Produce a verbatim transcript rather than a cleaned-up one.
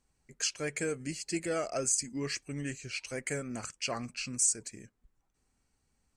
Strecke wichtiger als die ursprüngliche Strecke nach Junction City.